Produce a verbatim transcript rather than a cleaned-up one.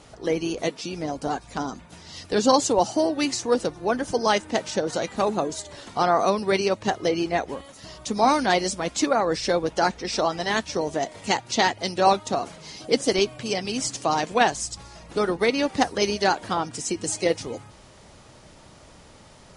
lady at gmail dot com. There's also a whole week's worth of wonderful live pet shows I co-host on our own Radio Pet Lady Network. Tomorrow night is my two-hour show with Doctor Shaw and the Natural Vet, Cat Chat and Dog Talk. It's at eight p.m. East, five West. Go to radio pet lady dot com to see the schedule.